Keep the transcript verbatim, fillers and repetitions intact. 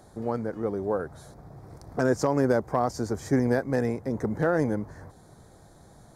one that really works. And it's only that process of shooting that many and comparing them